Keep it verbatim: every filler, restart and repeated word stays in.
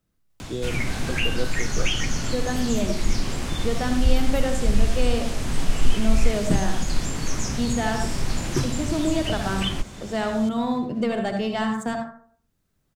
Bien, yo también, yo también, pero siento que, no sé, o sea, quizás es que son muy atrapantes. O sea, uno de verdad que gasta